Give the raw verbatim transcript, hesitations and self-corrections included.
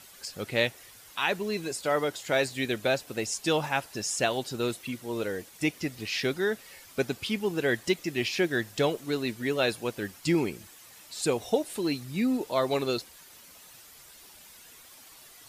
okay? I believe that Starbucks tries to do their best, but they still have to sell to those people that are addicted to sugar. But the people that are addicted to sugar don't really realize what they're doing. So hopefully you are one of those